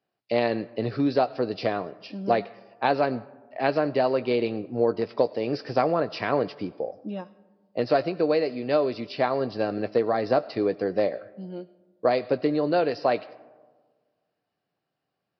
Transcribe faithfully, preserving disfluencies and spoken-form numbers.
and and who's up for the challenge. Mm-hmm. Like as I'm as I'm delegating more difficult things, because I want to challenge people. Yeah. And so I think the way that you know is you challenge them, and if they rise up to it, they're there. Mm-hmm. Right? But then you'll notice, like,